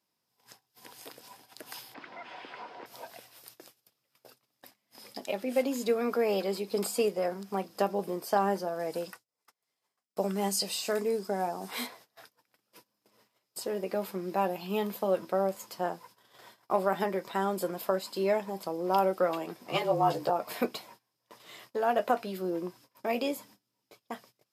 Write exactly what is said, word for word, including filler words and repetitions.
Everybody's doing great. As you can see, they're like doubled in size already. Bullmastiffs sure do grow. So they go from about a handful at birth to over one hundred pounds in the first year. That's a lot of growing and a lot of dog food. A lot of puppy food. Right, Iz? Yeah.